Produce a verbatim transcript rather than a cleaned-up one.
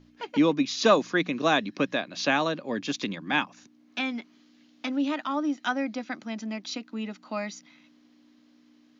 You will be so freaking glad you put that in a salad or just in your mouth. And and we had all these other different plants in there, chickweed, of course.